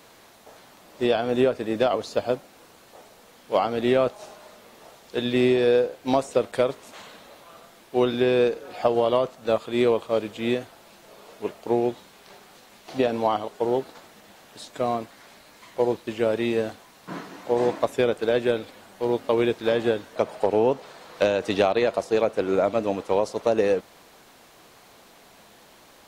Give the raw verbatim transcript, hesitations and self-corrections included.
هي عمليات الإيداع والسحب، وعمليات اللي ماستر كارت، والحوالات الداخلية والخارجية، والقروض بأنواعها، القروض إسكان، قروض تجارية، قروض قصيرة الأجل، قروض طويلة الأجل. قروض تجارية قصيرة الأمد ومتوسطة